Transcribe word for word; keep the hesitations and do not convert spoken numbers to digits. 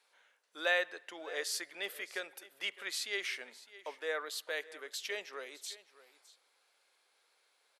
led to a significant depreciation of their respective exchange rates,